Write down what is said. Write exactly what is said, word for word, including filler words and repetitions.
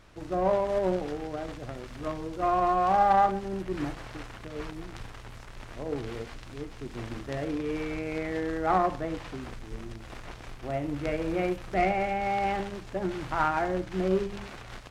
Although as I rode on into Mexico, oh, it, it was in the year of eighty-three when J H Benson hired me